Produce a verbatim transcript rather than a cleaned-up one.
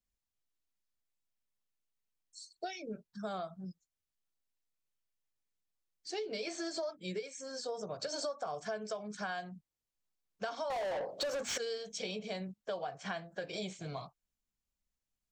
所以，哈、嗯，所以你的意思是说，你的意思是说什么？就是说早餐、中餐，然后就是吃前一天的晚餐的意思吗？